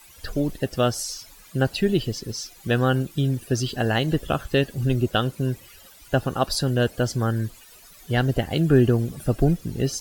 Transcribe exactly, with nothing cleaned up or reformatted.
Tod etwas Natürliches ist, wenn man ihn für sich allein betrachtet und den Gedanken davon absondert, dass man ja mit der Einbildung verbunden ist,